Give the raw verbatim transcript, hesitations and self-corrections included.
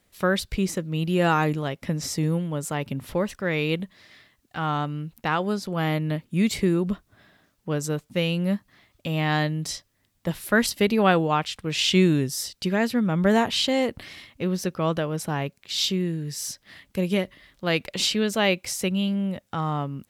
first piece of media I like consumed was like in fourth grade. Um, that was when YouTube was a thing, and the first video I watched was Shoes. Do you guys remember that shit? It was the girl that was like, shoes, gotta get, like, she was like singing, um,